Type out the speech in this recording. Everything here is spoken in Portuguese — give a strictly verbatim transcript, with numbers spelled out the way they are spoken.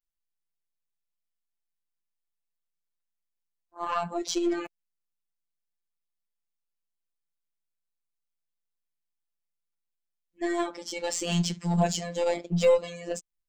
A rotina. Não, que tipo assim, tipo rotina de organização.